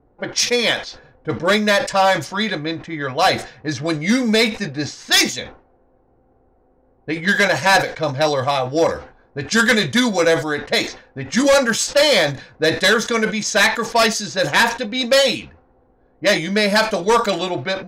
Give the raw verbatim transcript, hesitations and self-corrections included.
a chance to bring that time freedom into your life is when you make the decision that you're going to have it come hell or high water, that you're going to do whatever it takes, that you understand that there's going to be sacrifices that have to be made. Yeah, you may have to work a little bit